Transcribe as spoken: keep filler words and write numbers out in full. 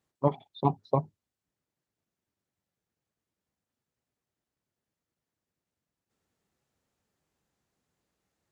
صح، صح، صح.